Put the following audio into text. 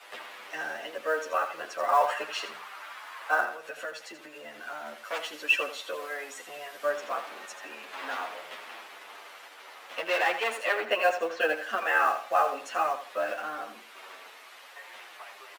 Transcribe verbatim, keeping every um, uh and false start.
uh, and the Birds of Opulence are all fiction, uh, with the first two being uh, collections of short stories and the Birds of Opulence being a novel. And then I guess everything else will sort of come out while we talk, but um,